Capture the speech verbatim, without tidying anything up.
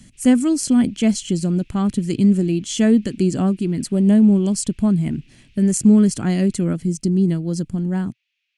Several slight gestures on the part of the invalid showed that these arguments were no more lost upon him than the smallest iota of his demeanour was upon Ralph.